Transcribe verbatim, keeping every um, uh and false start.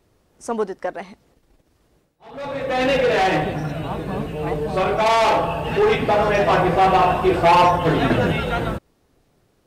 संबोधित कर रहे हैं। हम लोग कहने के रहे हैं सरकार पूरी तरह से पाकिस्तान के साथ खड़ी है।